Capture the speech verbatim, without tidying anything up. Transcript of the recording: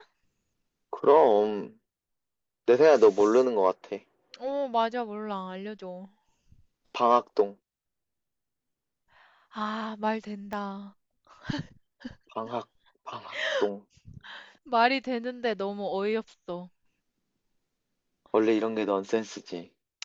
그럼 내 생각에 너 모르는 것 같아. 어, 맞아, 몰라. 알려줘. 방학동. 아, 말 된다. 방학, 방학동. 말이 되는데 너무 어이없어. 원래 이런 게 넌센스지.